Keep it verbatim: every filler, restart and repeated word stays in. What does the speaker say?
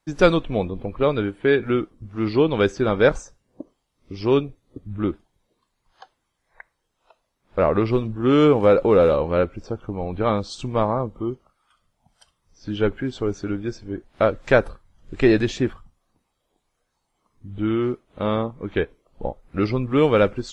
C'était un autre monde. Donc là, on avait fait le bleu-jaune. On va essayer l'inverse. Jaune-bleu. Alors, le jaune-bleu, on va... Oh là là, on va l'appeler ça comment? On dirait un sous-marin un peu. Si j'appuie sur ces leviers, ça fait... Ah, quatre. Ok, il y a des chiffres. deux, un, ok. Bon, le jaune-bleu, on va l'appeler